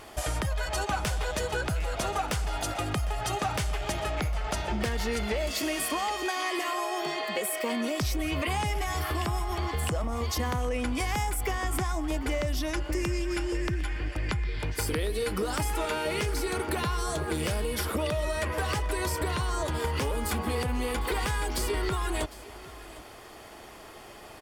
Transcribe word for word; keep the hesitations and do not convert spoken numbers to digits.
Даже вечный, словно лед, бесконечный времяход замолчал и не сказал мне, где же ты. Среди глаз твоих зеркал я лишь холод отыскал. Он теперь мне как синоним.